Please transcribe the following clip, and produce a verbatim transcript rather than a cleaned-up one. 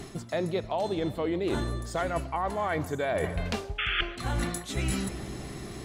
and get all the info you need. Sign up online today.